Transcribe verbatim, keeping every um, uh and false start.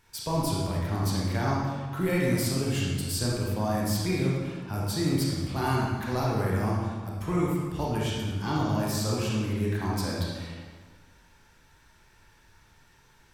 Sponsored by ConsentCal, creating a solution to simplify and speed up how teams can plan, collaborate on, approve, publish and analyze social media content.